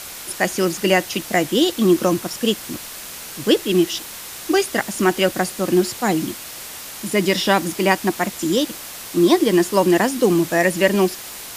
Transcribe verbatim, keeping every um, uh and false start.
скосил взгляд чуть правее и негромко вскрикнул. Выпрямившись, быстро осмотрел просторную спальню. Задержав взгляд на портьере, медленно, словно раздумывая, развернулся